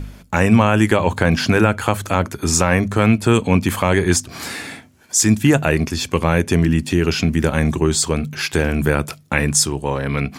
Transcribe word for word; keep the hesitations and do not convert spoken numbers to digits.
einmaliger, auch kein schneller Kraftakt sein könnte. Und die Frage ist, sind wir eigentlich bereit, dem Militärischen wieder einen größeren Stellenwert einzuräumen?